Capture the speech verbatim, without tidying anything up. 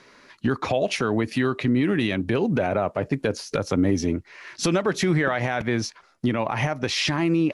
your culture with your community and build that up. I think that's that's amazing. So number two here I have is, you know, I have the shiny